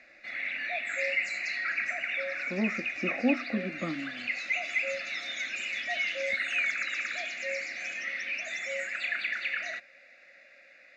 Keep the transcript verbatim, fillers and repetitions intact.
Слушай, психушку ебаную.